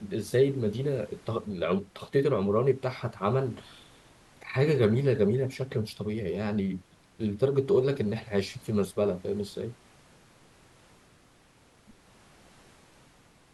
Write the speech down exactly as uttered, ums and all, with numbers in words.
ازاي المدينه التخ- العم- التخطيط العمراني بتاعها اتعمل حاجه جميله جميله بشكل مش طبيعي يعني، لدرجه تقول لك ان احنا عايشين في مزبله، فاهم ازاي؟